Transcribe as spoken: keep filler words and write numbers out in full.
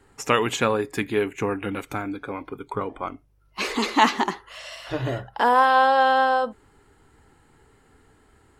Start with Shelley to give Jordan enough time to come up with a crow pun. uh,